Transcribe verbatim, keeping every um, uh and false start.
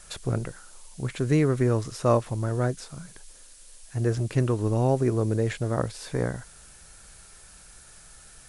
splendor, which to thee reveals itself on my right side, and is enkindled with all the illumination of our sphere.